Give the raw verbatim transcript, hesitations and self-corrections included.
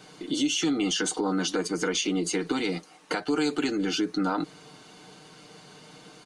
еще меньше склонны ждать возвращения территории, которая принадлежит нам.